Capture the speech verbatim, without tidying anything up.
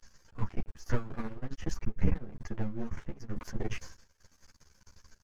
Okay, so uh, let's just compare it to the real Facebook search.